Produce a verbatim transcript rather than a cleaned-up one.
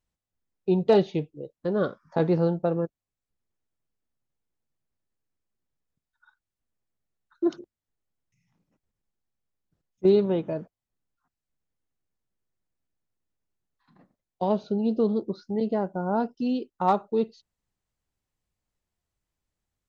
Internship में, है ना? Thirty thousand per month. Same मैं कर। और सुनिए तो उस- उसने क्या कहा कि आपको एक